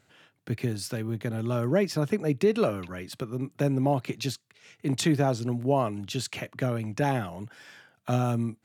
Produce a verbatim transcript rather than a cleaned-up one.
because they were going to lower rates. And I think they did lower rates, but the, then the market just in two thousand one just kept going down. Um,